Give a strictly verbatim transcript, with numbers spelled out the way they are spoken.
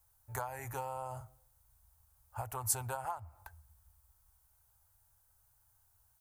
Geiger hat uns in der Hand.